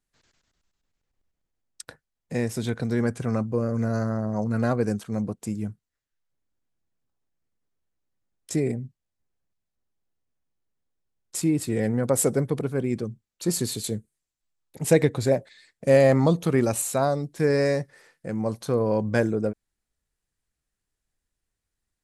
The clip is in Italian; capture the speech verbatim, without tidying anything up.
E sto cercando di mettere una, bo- una- una nave dentro una bottiglia. Sì, sì, sì, è il mio passatempo preferito. Sì, sì, sì, sì. Sai che cos'è? È molto rilassante, è molto bello da